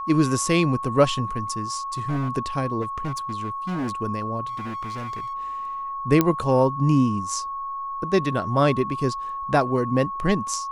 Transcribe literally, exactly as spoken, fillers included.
It was the same with the Russian princes, to whom the title of prince was refused when they wanted to be presented. They were called knees, but they did not mind it because that word meant prince.